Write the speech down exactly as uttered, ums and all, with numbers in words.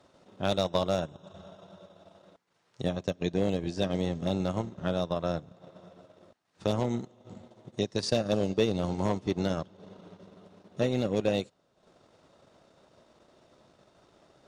على ضلال، يعتقدون بزعمهم أنهم على ضلال، فهم يتساءلون بينهم وهم في النار: أين أولئك